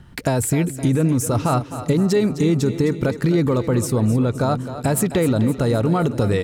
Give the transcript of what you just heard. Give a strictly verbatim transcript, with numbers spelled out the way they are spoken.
Acid ಇದನ್ನು ಸಹ enzyme A ಜೊತೆ ಪ್ರಕ್ರಿಯೆಗೊಳಪಡಿಸುವ ಮೂಲಕ ಅಸಿಟೈಲ್ ಅನ್ನು ತಯಾರು ಮಾಡುತ್ತದೆ.